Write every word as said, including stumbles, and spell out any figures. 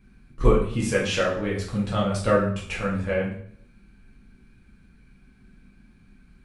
But he said sharp ways. Quintana started to turn his head.